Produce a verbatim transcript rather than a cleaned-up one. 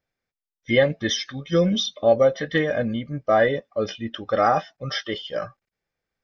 Während des Studiums arbeitete er nebenbei als Lithograph und Stecher.